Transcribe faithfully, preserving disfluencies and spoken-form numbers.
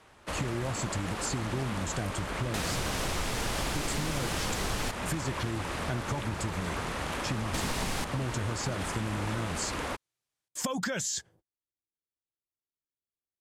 Curiosity that seemed almost out of place. It's merged, physically and cognitively, she muttered, more to herself than anyone else. Focus!